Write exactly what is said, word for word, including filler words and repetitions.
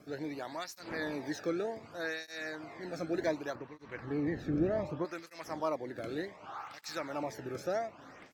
Το παιχνίδι για μας ήταν δύσκολο. Ε, ήμασταν πολύ καλύτεροι από το πρώτο παιχνίδι. Σίγουρα στο πρώτο εμείς ήμασταν πάρα πολύ καλοί. Αξίζαμε να είμαστε μπροστά.